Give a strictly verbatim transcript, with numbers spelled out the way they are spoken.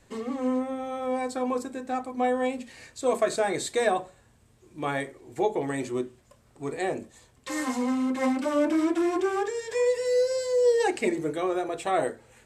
mm, that's almost at the top of my range. So if I sang a scale, my vocal range would would end. I can't even go that much higher.